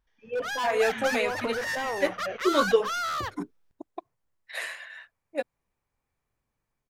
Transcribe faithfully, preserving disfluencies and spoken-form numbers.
Ah, eu também. Eu queria tudo. Eu